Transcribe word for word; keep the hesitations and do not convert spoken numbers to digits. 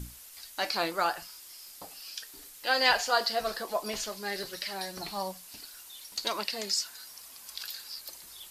Okay, right. Going outside to have a look at what mess I've made of the car and the hole. Got my keys.